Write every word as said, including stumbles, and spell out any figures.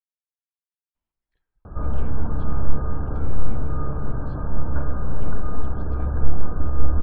The Jenkins family moved to Helena, Arkansas when Jenkins was ten years old.